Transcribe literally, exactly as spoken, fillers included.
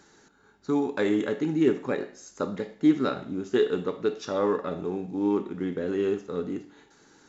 So I, I think this is quite subjective lah. You said adopted child are no good rebellious all this